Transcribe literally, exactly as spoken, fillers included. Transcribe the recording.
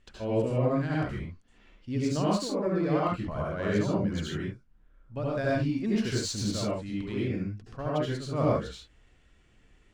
although unhappy, he is not solely occupied by his own misery, but that he interests himself deeply in the projects of others.